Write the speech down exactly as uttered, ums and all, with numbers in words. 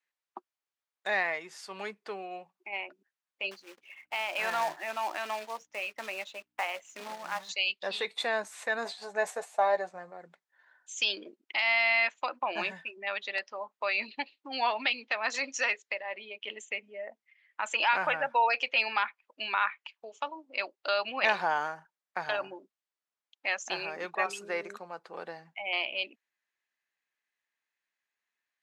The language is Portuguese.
É, isso muito É, entendi. É, eu não É. eu não eu não gostei também, achei péssimo, achei Eu que achei que tinha cenas desnecessárias, né, Barbie. Sim, eh, foi bom, Aham. enfim, né, o diretor foi um homem, então a gente já esperaria que ele seria assim, a coisa Aham. boa é que tem o Mark o Mark Ruffalo, eu amo ele, Aham, aham. amo. É assim, Aham, eu pra gosto dele mim como ator, é. é, ele